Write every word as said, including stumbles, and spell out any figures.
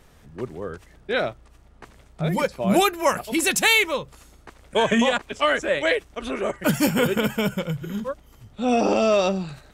Would work. Yeah. I think Wood it's fine. Woodwork! He's a table! Oh, yeah, oh, sorry, wait, I'm so sorry.